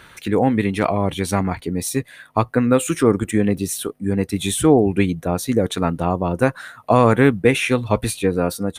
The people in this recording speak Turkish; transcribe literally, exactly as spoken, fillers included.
Etkili on birinci Ağır Ceza Mahkemesi hakkında suç örgütü yöneticisi, yöneticisi olduğu iddiasıyla açılan davada Ağar'ı beş yıl hapis cezasına